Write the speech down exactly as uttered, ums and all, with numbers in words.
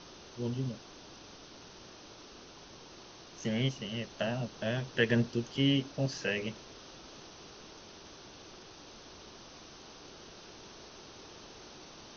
Bom demais. Sim, sim, tá, tá pegando tudo que consegue.